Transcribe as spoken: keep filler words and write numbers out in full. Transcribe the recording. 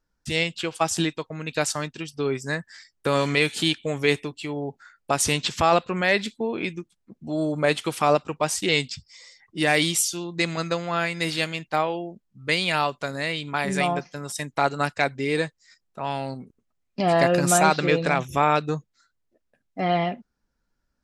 paciente, eu facilito a comunicação entre os dois, né? Então, eu meio que converto o que o paciente fala para o médico e do, o médico fala para o paciente. E aí isso demanda uma energia mental bem alta, né? E mais ainda Nossa, estando sentado na cadeira, então fica é, eu cansado, meio imagino. travado. É,